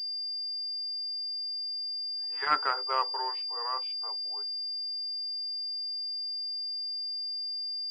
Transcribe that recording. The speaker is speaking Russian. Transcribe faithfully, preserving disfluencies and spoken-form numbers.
Я когда прошлый раз с тобой.